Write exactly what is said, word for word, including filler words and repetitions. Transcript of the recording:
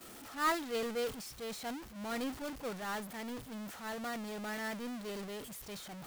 Imphal railway station मणिपुरको राजधानी इम्फालमा निर्माणाधीन railway station